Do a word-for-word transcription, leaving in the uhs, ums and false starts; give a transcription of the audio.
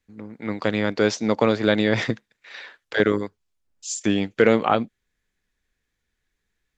Nu- nunca he ido, entonces no conocí la nieve, pero sí, pero ah,